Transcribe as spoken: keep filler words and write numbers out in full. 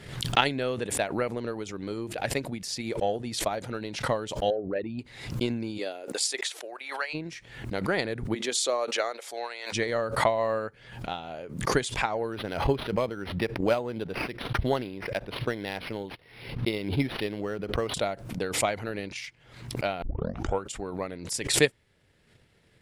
I know that if that rev limiter was removed, I think we'd see all these five hundred inch cars already in the uh, the six forty range. Now, granted, we just saw John DeFlorian, J R Carr, uh, Chris Powers, and a host of others dip well into the six twenties at the Spring Nationals in Houston, where the Pro Stock, their five hundred inch uh, ports were running six fifty.